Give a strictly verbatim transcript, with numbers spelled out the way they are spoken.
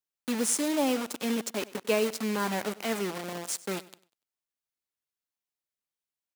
He was soon able to imitate the gait and manner of everyone in the street.